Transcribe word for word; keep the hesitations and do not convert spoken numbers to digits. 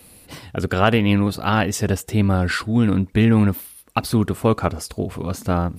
Also gerade in den U S A ist ja das Thema Schulen und Bildung eine absolute Vollkatastrophe, was da